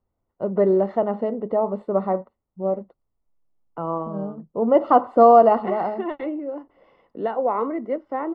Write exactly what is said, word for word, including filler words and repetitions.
بالخنفان بتاعه، بس بحبه برضه. اه اه. ومدحت صالح بقى. ايوه. لا، وعمرو دياب فعلا